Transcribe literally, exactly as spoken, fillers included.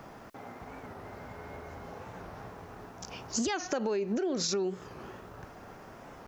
Я с тобой дружу.